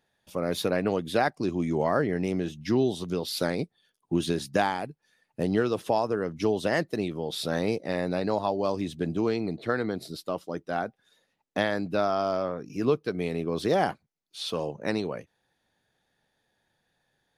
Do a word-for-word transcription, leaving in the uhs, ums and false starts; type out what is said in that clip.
And I said, I know exactly who you are. Your name is Jules Vilsaint, who's his dad. And you're the father of Jules Anthony Vilsaint. And I know how well he's been doing in tournaments and stuff like that. And uh, he looked at me and he goes, yeah. So anyway.